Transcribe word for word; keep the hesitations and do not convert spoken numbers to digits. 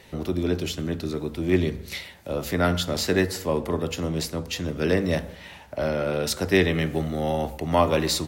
Bomo tudi v letošnjem letu zagotovili finančna sredstva v proračunu Mestne občine Velenje, s katerimi bomo pomagali